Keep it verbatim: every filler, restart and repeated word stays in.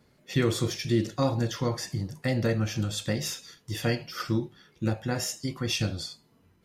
He also studied R-networks in n-dimensional space, defined through Laplace equations.